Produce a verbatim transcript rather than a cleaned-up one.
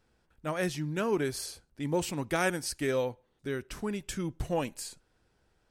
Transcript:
Now, as you notice, the emotional guidance scale, there are twenty-two points.